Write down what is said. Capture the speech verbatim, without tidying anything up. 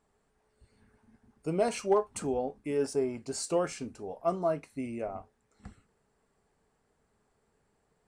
The Mesh Warp tool is a distortion tool. Unlike the uh,